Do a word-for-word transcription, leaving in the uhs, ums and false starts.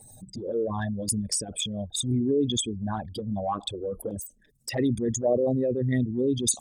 The O-line wasn't exceptional, so he really just was not given a lot to work with. Teddy Bridgewater, on the other hand, really just